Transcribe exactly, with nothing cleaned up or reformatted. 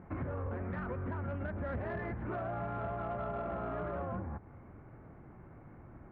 And now it's time to let your headache flow.